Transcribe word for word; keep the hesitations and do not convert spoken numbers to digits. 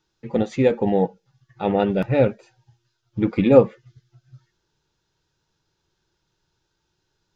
Es conocida como Amanda Heard, Lucky Love.